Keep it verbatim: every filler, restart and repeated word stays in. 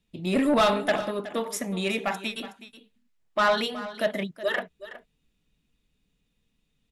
Di ruang tertutup sendiri pasti paling ke trigger